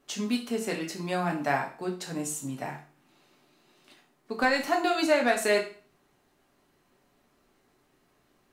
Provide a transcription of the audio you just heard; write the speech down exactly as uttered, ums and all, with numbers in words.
준비태세를 증명한다고 전했습니다. 북한의 탄도미사일 발사에